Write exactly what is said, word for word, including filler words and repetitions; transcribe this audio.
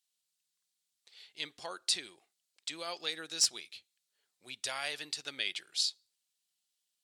In part two, due out later this week, we dive into the majors.